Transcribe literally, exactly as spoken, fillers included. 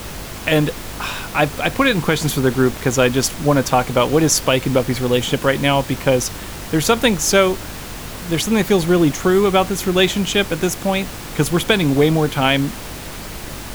And I, I put it in questions for the group because I just want to talk about what is Spike and Buffy's relationship right now, because there's something so there's something that feels really true about this relationship at this point, because we're spending way more time